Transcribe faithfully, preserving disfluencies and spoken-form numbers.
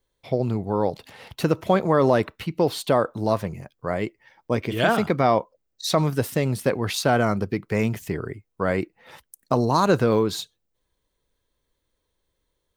whole new world, to the point where like people start loving it, right? Like if yeah. you think about some of the things that were said on The Big Bang Theory, right? A lot of those